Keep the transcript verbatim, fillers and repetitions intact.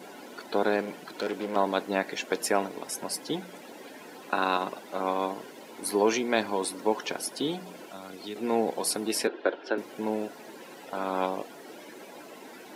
ktoré, ktorý by mal mať nejaké špeciálne vlastnosti a uh, zložíme ho z dvoch častí. Uh, jednu osemdesiat percent uh,